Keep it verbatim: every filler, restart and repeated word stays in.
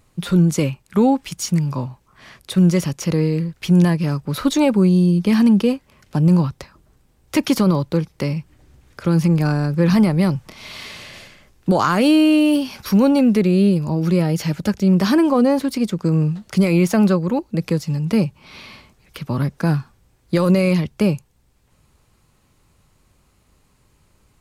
존재로 비치는 거, 존재 자체를 빛나게 하고 소중해 보이게 하는 게 맞는 것 같아요. 특히 저는 어떨 때 그런 생각을 하냐면 뭐 아이 부모님들이 어, 우리 아이 잘 부탁드립니다 하는 거는 솔직히 조금 그냥 일상적으로 느껴지는데 이렇게 뭐랄까 연애할 때